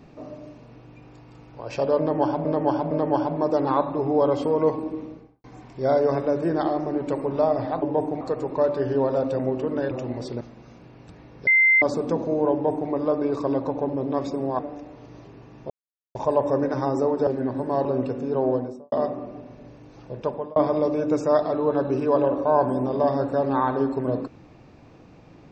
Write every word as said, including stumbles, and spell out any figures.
وأشهد أن محمدا محمدا محمدا عبده ورسوله يا أيها الذين آمنوا اتقوا الله حق ربكم كتقاته ولا تموتن إلا وأنتم مسلمون يا الناس اتقوا ربكم الذي خلقكم من نفس واحدة وخلق منها زوجها منهما رجالا كثيرا ونساء واتقوا الله الذي تساءلون به والأرحام إن الله كان عليكم رقيبا